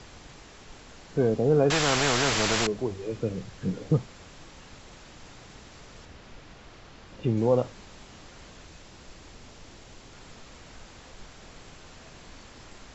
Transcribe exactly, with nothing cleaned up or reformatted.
对，感觉来现在没有任何的这个过节氛围，挺多的。